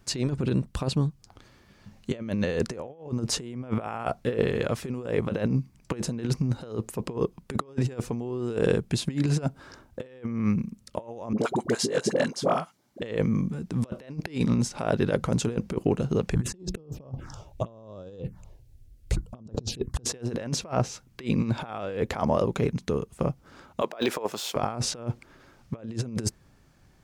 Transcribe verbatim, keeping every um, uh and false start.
tema på den pressemøde? Jamen, øh, det overordnede tema var øh, at finde ud af, hvordan Britta Nielsen havde forbået, begået de her formodede øh, besvigelser, øh, og om der kunne placeres et ansvar. Øh, hvordan delen har det der konsulentbureau, der hedder P V C, stået for, og øh, om der kan placeres et ansvarsdelen har øh, kammeradvokaten stået for. Og bare lige for at forsvare, så var ligesom det